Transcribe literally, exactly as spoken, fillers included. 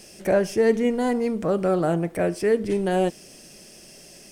Kasih jina nyimpodolana kasih jina